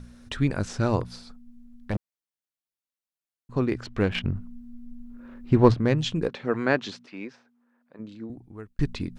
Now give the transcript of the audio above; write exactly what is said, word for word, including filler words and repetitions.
between ourselves and holy expression. He was mentioned at Her Majesty's, and you were pitied.